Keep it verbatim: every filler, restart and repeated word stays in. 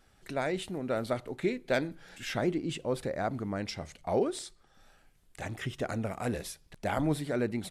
gleichen und dann sagt, okay, dann scheide ich aus der Erbengemeinschaft aus, dann kriegt der andere alles. Da muss ich allerdings